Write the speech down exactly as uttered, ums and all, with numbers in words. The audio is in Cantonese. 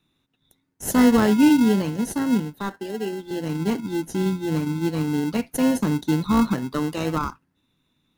世衛於二零一三年發表了二零一二至二零二零年的精神健康行動計劃。